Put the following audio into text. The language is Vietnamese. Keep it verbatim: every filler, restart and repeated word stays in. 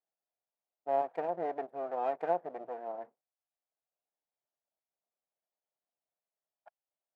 À, cái đó thì bình thường rồi, cái đó thì bình thường rồi.